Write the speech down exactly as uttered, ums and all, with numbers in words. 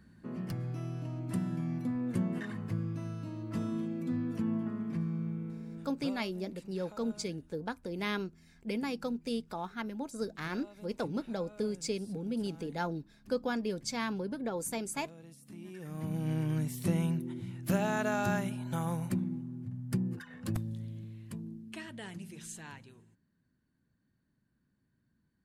Công ty này nhận được nhiều công trình từ Bắc tới Nam. Đến nay công ty có hai mươi mốt dự án với tổng mức đầu tư trên bốn mươi nghìn tỷ đồng. Cơ quan điều tra mới bước đầu xem xét. Cada aniversário